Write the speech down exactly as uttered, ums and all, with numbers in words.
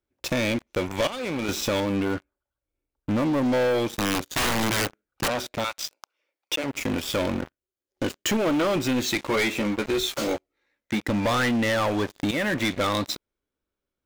tank, the volume of the cylinder, number of moles in the cylinder, gas constant, temperature in the cylinder. There's two unknowns in this equation, but this will be combined now with the energy balance.